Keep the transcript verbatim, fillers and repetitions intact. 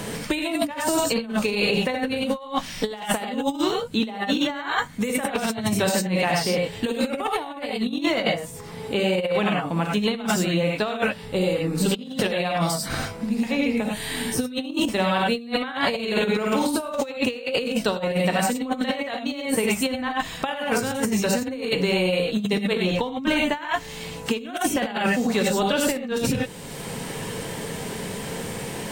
pero en casos en los que está en riesgo la salud y la vida de esa persona en situación de calle. Lo que propone ahora el MIDES, eh, bueno, con Martín Lema, su director, eh, su ministro, digamos, su ministro Martín Lema, eh, lo que propuso fue que esto de la internación involuntaria también se extienda para las personas en situación de, de intemperie completa, que no asistan a refugios u otros centros,